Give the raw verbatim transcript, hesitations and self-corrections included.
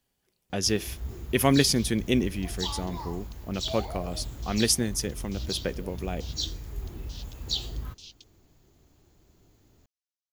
As if, if I'm listening to an interview, for example, on a podcast, I'm listening to it from the perspective of like,